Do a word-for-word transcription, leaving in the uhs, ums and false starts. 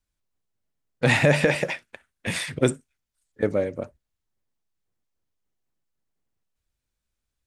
Pues, epa, epa.